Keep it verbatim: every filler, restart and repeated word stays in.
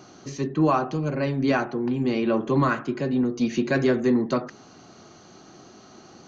effettuato verrà inviata un'email automatica di notifica di avvenuto acquisto.